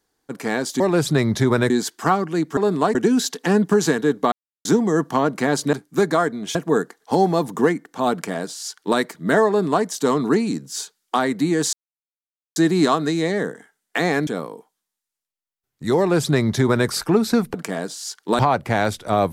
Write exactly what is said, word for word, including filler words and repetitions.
Podcast you're listening to and it is proudly produced and presented by Zoomer Podcast Net, the Garden Network, home of great podcasts like Marilyn Lightstone Reads, Idea City on the Air, and Show. You're listening to an exclusive podcasts like podcast of